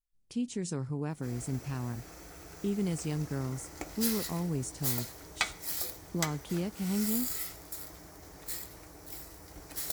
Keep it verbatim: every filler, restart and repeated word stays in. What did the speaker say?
teachers or whoever is in power. Even as young girls, we were always told, shh, blog kia kahenge?